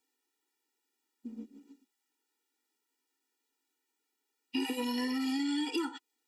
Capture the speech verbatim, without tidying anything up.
へえ、いや、